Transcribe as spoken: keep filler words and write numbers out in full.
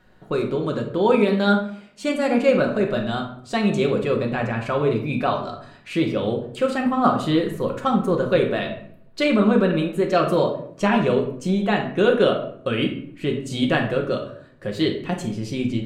会多么的多元呢？现在的这本绘本呢，上一节我就跟大家稍微的预告了，是由邱山匡老师所创作的绘本。这本绘本的名字叫做《加油鸡蛋哥哥》，诶，是鸡蛋哥哥，可是它其实是一只